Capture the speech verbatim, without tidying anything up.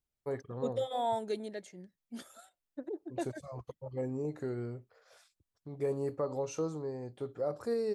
Ouais, clairement. Autant gagner de la thune. C'est ça, autant gagner que gagner pas grand-chose. Mais te- après,